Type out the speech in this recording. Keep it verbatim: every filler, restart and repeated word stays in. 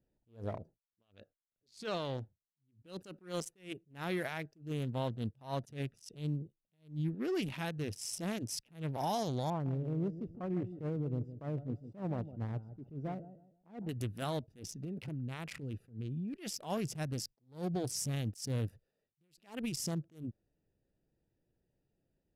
Here we go. Love it. So you built up real estate. Now you're actively involved in politics, and and you really had this sense kind of all along. And this is part of your story that inspires me so much, Max, because I, I had to develop this. It didn't come naturally for me. You just always had this global sense of there's got to be something